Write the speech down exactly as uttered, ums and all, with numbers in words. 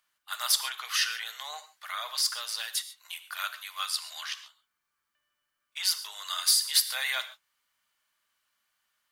А насколько в ширину, право сказать, никак невозможно. Избы у нас не стоят